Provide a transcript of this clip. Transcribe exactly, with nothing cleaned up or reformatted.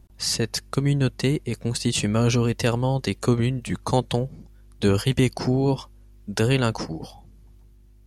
Cette communauté est constituée majoritairement des communes du canton de Ribécourt-Dreslincourt.